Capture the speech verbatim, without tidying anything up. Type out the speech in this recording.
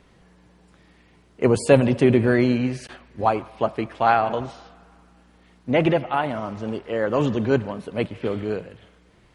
It was seventy-two degrees, white fluffy clouds, negative ions in the air. Those are the good ones that make you feel good.